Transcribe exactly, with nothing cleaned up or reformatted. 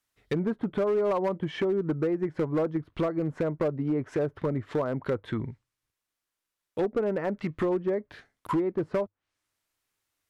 In this tutorial I want to show you the basics of Logic's plugin sampler D X S twenty-four M K two. Open an empty project, create a soft